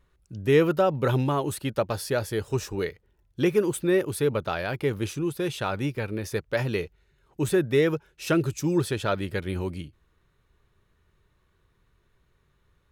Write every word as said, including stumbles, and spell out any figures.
دیوتا برہما اس کی تپسیا سے خوش ہوئے لیکن اس نے اسے بتایا کہ وشنو سے شادی کرنے سے پہلے اسے دیو شنکھچوڈ سے شادی کرنی ہوگی۔